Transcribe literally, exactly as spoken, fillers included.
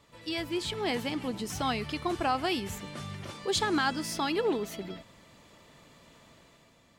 E existe um exemplo de sonho que comprova isso, o chamado sonho lúcido.